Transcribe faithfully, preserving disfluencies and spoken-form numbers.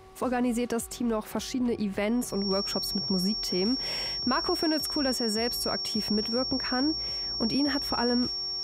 organisiert das Team noch verschiedene Events und Workshops mit Musikthemen. Marco findet es cool, dass er selbst so aktiv mitwirken kann. Und ihn hat vor allem